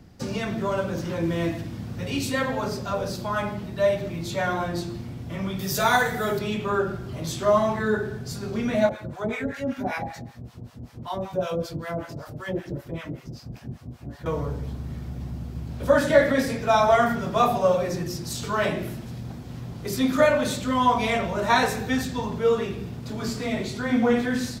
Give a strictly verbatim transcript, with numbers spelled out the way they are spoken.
Him growing up as a young man, that each and every one of us find today to be a challenge, and we desire to grow deeper and stronger so that we may have a greater impact on those around us, our friends, our families, our co-workers. The first characteristic that I learned from the buffalo is its strength. It's an incredibly strong animal. It has the physical ability to withstand extreme winters,